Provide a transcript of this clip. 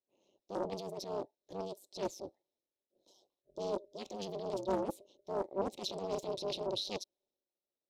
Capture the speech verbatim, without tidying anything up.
to będzie oznaczało koniec czasu. I jak to może wyglądać dla nas, to ludzka świadomość zostanie przeniesiona do sieci.